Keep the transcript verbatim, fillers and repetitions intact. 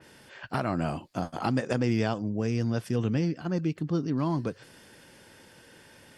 I don't know. Uh, I may, I may be out and way in left field, and maybe I may be completely wrong, but